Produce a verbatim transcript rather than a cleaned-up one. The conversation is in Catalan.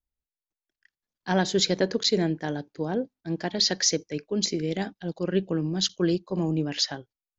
A la societat occidental actual encara s'accepta i considera el currículum masculí com a universal.